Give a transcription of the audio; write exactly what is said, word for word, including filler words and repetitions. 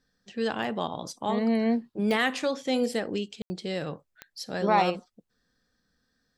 through the eyeballs, all mm-hmm. natural things that we can do. So I right. love